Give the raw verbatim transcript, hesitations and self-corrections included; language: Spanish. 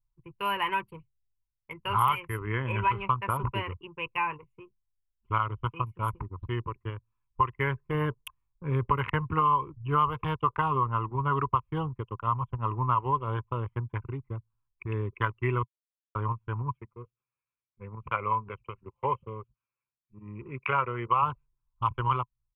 de toda la noche. Ah, Entonces, qué bien, el eso es baño está súper fantástico. impecable, sí, Claro, eso es sí, sí, sí. fantástico, sí, porque, porque es que, eh, por ejemplo, yo a veces he tocado en alguna agrupación, que tocábamos en alguna boda de esta de gente rica, que, que alquila de once músicos en un salón de estos lujosos, y, y claro, y vas, hacemos la